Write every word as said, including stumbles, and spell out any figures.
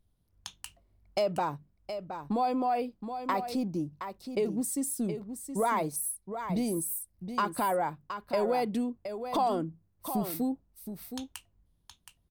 eba, eba, moi moi, moi moi, akidi, akidi, egusi soup, egusi rice, rice, beans, beans, akara, akara, ewedu, ewedu, corn, corn, fufu, fufu.